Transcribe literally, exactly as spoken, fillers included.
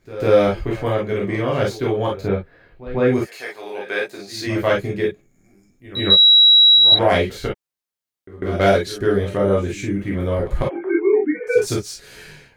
uh, which one I'm going to be on. I still want to play with kick a little bit and see if I can get, you know, right. So, a bad experience right out of the chute, even though I probably will be. It's, it's